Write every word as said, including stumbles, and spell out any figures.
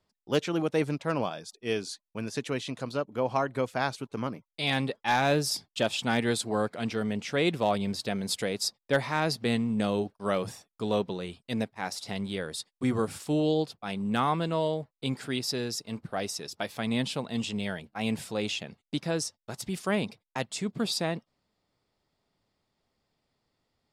literally what they've internalized is when the situation comes up, go hard, go fast with the money. And as Jeff Schneider's work on German trade volumes demonstrates, there has been no growth globally in the past ten years. We were fooled by nominal increases in prices, by financial engineering, by inflation. Because, let's be frank, at two percent